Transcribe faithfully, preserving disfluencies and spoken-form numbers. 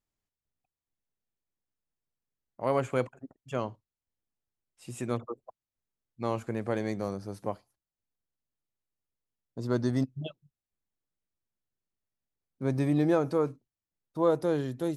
En vrai, moi, je pourrais pas te dire, hein. Si c'est dans... Non, je connais pas les mecs dans South Park. Vas-y, bah, devine. Bah, devine le mien. Toi, toi, toi, toi,